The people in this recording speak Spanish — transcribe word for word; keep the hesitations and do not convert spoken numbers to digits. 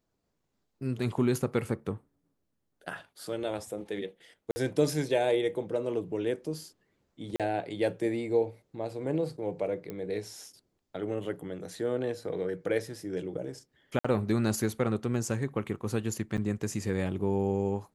Mm, En julio está perfecto. Ah, suena bastante bien. Pues entonces ya iré comprando los boletos y ya, y ya te digo más o menos como para que me des algunas recomendaciones o de precios y de lugares. Claro, de una, estoy esperando tu mensaje. Cualquier cosa yo estoy pendiente si se ve algo